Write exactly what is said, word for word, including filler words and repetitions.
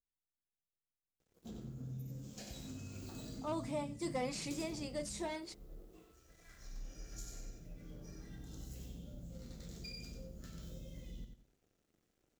OK， 就感觉时间是一个圈。